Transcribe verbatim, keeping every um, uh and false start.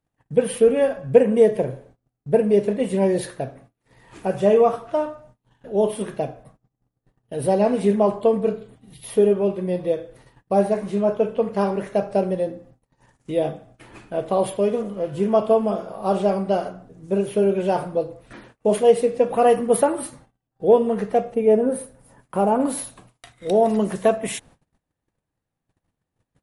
бір сөре бір метр, бір метрде жиырма бес кітап. А жай уақытта отыз кітап. Заланы жиырма алты том бір сөре болды менде. Бальзактың жиырма төрт том тағы бір кітаптар менен. Иә. Толстойдың жиырма томы ар жағында бір сөреге жақын болды. Осылай есептеп қарайтын болсаңыз, он мың кітап дегеніңіз, қараңыз, он мың кітап